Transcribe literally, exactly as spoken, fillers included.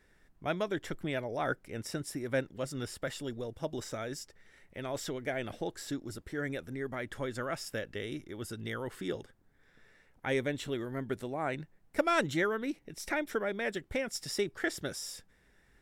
My mother took me on a lark, and since the event wasn't especially well publicized, and also a guy in a Hulk suit was appearing at the nearby Toys R Us that day, it was a narrow field. I eventually remembered the line, "Come on, Jeremy, it's time for my magic pants to save Christmas."